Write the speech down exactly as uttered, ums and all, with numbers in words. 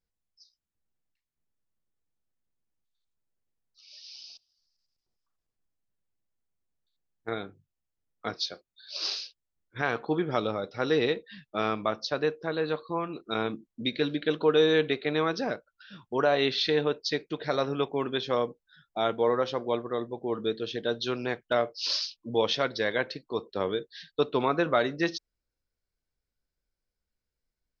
হ্যাঁ। আচ্ছা। হ্যাঁ, খুবই ভালো হয় তাহলে। আহ, বাচ্চাদের তাহলে যখন আহ, বিকেল বিকেল করে ডেকে নেওয়া যাক, ওরা এসে হচ্ছে একটু খেলাধুলো করবে সব, আর বড়রা সব গল্প টল্প করবে, তো সেটার জন্য একটা বসার জায়গা ঠিক করতে হবে। তো তোমাদের বাড়ির যে